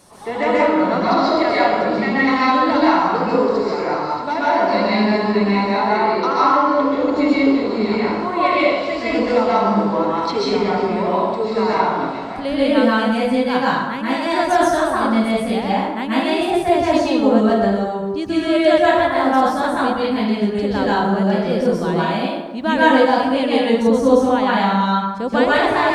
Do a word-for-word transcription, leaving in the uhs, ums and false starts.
这这个能告诉大家，现在大家都大都都是啊，一般的人呢，人家家里啊都就这些就这样，作业这个就到美国了，谢谢小朋友，就是这样。လေးလေးထောင်နေခြင်းတွေကနိုင်ငံအတွက်ဆွမ်းဆောင်နေတဲ့စိတ်ဓာတ်နိုင်ငံရေးစိတ်ဓာတ်ရှိဖို့ပဲတလို့ပြည်သူတွေအတွက်တတ်တော့ဆွမ်းဆောင်ပေးနိုင်တဲ့လူတွေဖြစ်လာဖို့ပဲတည်ဆိုပါတယ်။ဒီဘက်ကတွေကပြည်သူတွေကိုဆိုးဆိုးရရမှာရုပ်ပိုင်း